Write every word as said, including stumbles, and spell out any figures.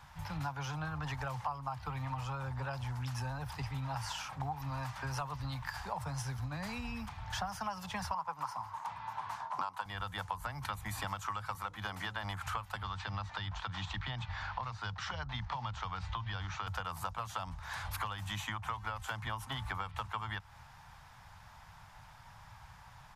Na wyżyny będzie grał Palma, który nie może grać w lidze. W tej chwili nasz główny zawodnik ofensywny i szanse na zwycięstwo na pewno są. Na antenie Radia Poznań transmisja meczu Lecha z Rapidem Wiedeń w czwartek od osiemnastej czterdzieści pięć oraz przed i pomeczowe studia. Już teraz zapraszam. Z kolei dziś i jutro gra Champions League we wtorkowy wieczór.